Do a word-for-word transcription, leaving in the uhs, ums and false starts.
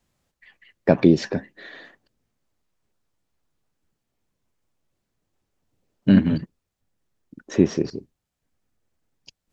capisco. Mhm. Sì, sì, sì.